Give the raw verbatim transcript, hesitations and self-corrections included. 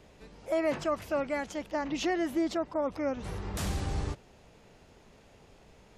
Evet, çok zor gerçekten. Düşeriz diye çok korkuyoruz.